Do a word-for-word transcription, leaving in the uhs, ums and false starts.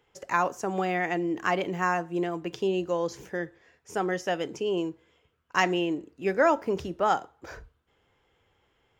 out somewhere and I didn't have, you know, bikini goals for summer seventeen, I mean, your girl can keep up.